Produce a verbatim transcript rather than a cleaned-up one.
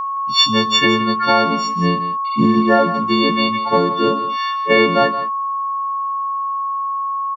İçine çayını kahvesini, şimdi geldi bir yemeğini koydu. Eyvallah.